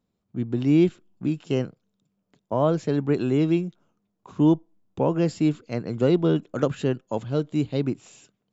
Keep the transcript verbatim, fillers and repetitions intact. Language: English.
We believe we can all celebrate living through progressive and enjoyable adoption of healthy habits.